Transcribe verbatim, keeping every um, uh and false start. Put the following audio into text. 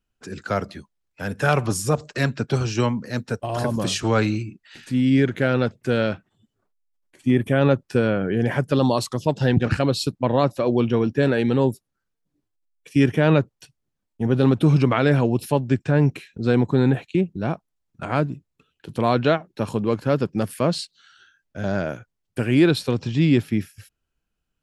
الكارديو، يعني تعرف بالضبط امتى تهجم امتى تخف آه شوي. كثير كانت كثير كانت يعني حتى لما اسقطتها يمكن خمس ست مرات في اول جولتين ايمنوف، كثير كانت يعني بدل ما تهجم عليها وتفضي التانك زي ما كنا نحكي، لا عادي تتراجع تاخذ وقتها تتنفس. آه تغيير استراتيجية في